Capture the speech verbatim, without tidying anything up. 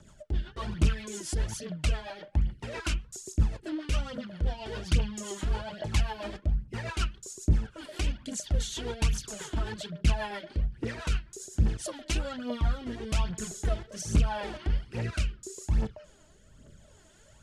I'm bringing sexy back. The money boys don't know how to act. I'm thinking special what's behind your back. So turn around and I'll pick up the slack.